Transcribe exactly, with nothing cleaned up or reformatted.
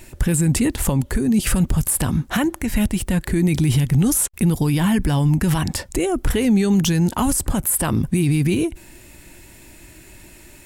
Präsentiert vom König von Potsdam. Handgefertigter königlicher Genuss in royalblauem Gewand. Der Premium Gin aus Potsdam. w w w